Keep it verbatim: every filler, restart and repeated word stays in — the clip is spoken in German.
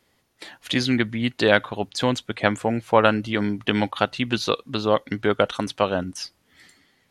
Auf diesem Gebiet der Korruptionsbekämpfung fordern die um Demokratie besorgten Bürger Transparenz.